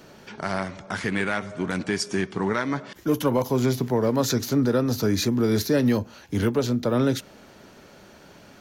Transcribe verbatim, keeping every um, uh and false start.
A, a generar durante este programa. Los trabajos de este programa se extenderán hasta diciembre de este año y representarán la